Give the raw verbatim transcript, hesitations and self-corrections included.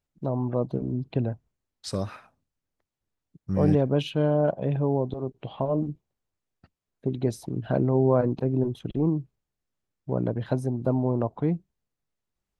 أمراض الكلى. صح. قول لي يا ماشي. باشا، إيه هو دور الطحال في الجسم؟ هل هو إنتاج الأنسولين، ولا بيخزن الدم وينقيه،